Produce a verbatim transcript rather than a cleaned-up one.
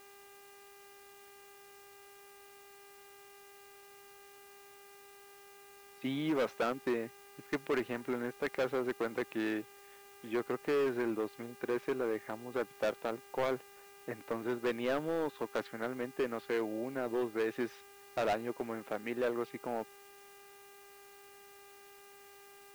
Sí, bastante. Es que, por ejemplo, en esta casa se cuenta que yo creo que desde el dos mil trece la dejamos de habitar tal cual. Entonces veníamos ocasionalmente, no sé, una, dos veces al año como en familia, algo así como